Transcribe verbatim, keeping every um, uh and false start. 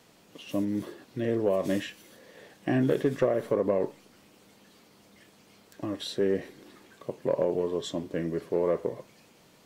some nail varnish and let it dry for about, I'd say, a couple of hours or something before I